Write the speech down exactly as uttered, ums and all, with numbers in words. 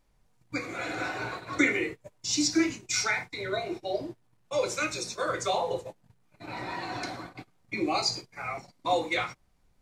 Wait, wait a minute. She's going to be trapped in your own home? Oh, it's not just her. It's all of them. You lost it, pal. Oh, yeah.